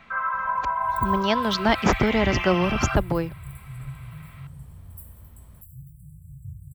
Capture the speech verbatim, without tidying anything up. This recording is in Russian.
Мне нужна история разговоров с тобой.